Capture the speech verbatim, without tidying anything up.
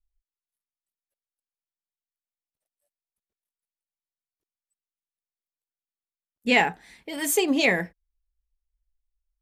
Yeah, yeah, the same here.